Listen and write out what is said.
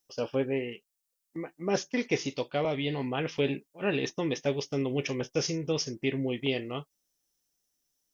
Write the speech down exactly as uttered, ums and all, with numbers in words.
O sea, fue de, ma- más que el que si tocaba bien o mal, fue el, órale, esto me está gustando mucho, me está haciendo sentir muy bien, ¿no?